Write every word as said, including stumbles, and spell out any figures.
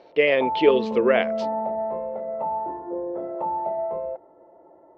Dan kills the rats.